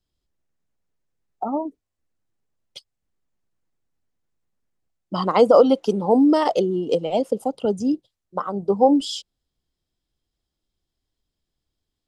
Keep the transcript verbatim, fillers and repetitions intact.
اه، ما انا عايزه اقول لك ان هم ال- العيال في الفتره دي ما عندهمش.